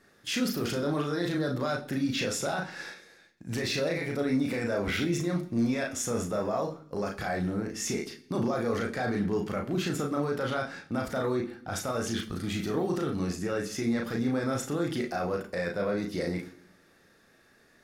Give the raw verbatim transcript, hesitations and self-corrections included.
Чувствую, что это может занять у меня два-три часа для человека, который никогда в жизни не создавал локальную сеть. Ну, благо уже кабель был пропущен с одного этажа на второй. Осталось лишь подключить роутер, но сделать все необходимые настройки. А вот этого ведь я не...